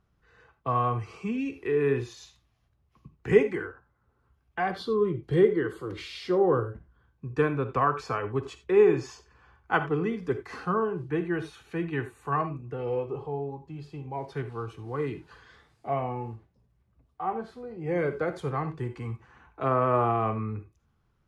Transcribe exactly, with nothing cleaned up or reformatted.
Um, he is bigger, absolutely bigger for sure than the Darkseid, which is, I believe, the current biggest figure from the, the whole D C multiverse wave. Um, honestly, yeah, that's what I'm thinking. Um,